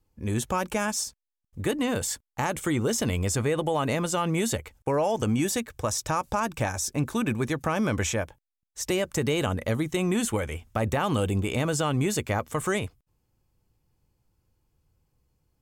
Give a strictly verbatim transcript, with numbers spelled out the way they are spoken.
News podcasts? Good news. Ad-free listening is available on Amazon Music for all the music plus top podcasts included with your Prime membership. Stay up to date on everything newsworthy by downloading the Amazon Music app for free